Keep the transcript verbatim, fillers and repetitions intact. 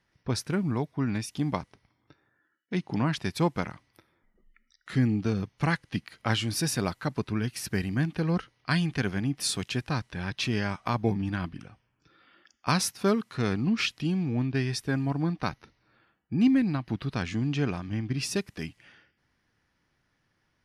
Păstrăm locul neschimbat. Îi cunoașteți opera. Când, practic, ajunsese la capătul experimentelor, a intervenit societatea aceea abominabilă. Astfel că nu știm unde este înmormântat. Nimeni n-a putut ajunge la membrii sectei.